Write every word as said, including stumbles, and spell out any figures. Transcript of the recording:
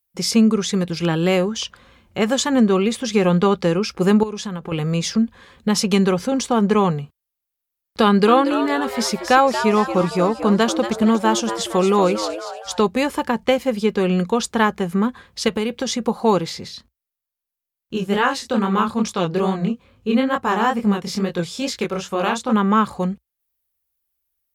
τη σύγκρουση με τους Λαλαίους, έδωσαν εντολή στους γεροντότερους που δεν μπορούσαν να πολεμήσουν να συγκεντρωθούν στο Αντρώνη. Το Αντρώνη είναι ένα φυσικά οχυρό χωριό κοντά στο πυκνό δάσος της Φολόης, στο οποίο θα κατέφευγε το ελληνικό στράτευμα σε περίπτωση υποχώρησης. Η δράση των αμάχων στο Αντρώνη είναι ένα παράδειγμα της συμμετοχής και προσφοράς των αμάχων